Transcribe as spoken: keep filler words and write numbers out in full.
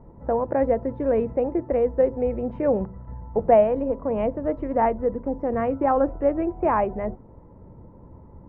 o Projeto de Lei cento e três barra dois mil e vinte e um. O P L reconhece as atividades educacionais e aulas presenciais, né?